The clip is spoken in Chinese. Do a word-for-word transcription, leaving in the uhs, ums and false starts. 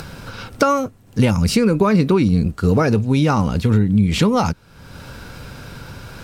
当两性的关系都已经格外的不一样了，就是女生啊